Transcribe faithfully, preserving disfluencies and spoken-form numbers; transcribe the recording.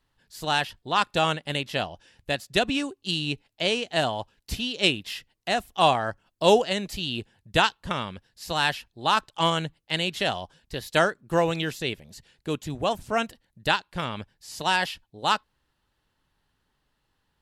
slash Locked On N H L. That's W E A L T H F R O N T dot com slash Locked On N H L to start growing your savings. Go to wealthfront dot com slash Locked